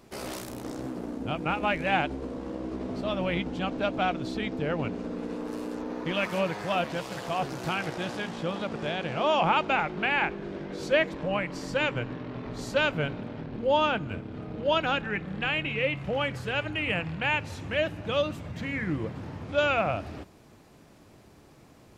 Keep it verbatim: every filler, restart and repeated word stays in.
Nope, not like that. Saw the way he jumped up out of the seat there when he let go of the clutch. That's going to cost him time at this end. Shows up at that end. Oh, how about Matt? six point seven seven one. one ninety-eight point seven zero, and Matt Smith goes to the